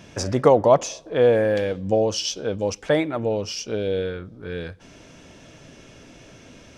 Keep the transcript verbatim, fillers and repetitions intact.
Altså det går godt. Øh, vores, øh, vores plan og vores, øh, øh,